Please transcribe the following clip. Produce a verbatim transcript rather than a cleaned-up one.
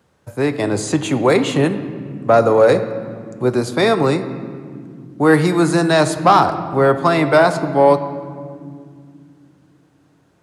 and a situation, by the way, with his family, where he was in that spot where playing basketball